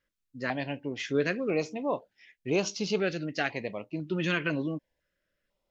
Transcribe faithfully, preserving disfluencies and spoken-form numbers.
যে আমি এখন একটু শুয়ে থাকবো, রেস্ট নিবো। রেস্ট হিসেবে হচ্ছে তুমি চা খেতে পারো। কিন্তু তুমি যখন একটা নতুন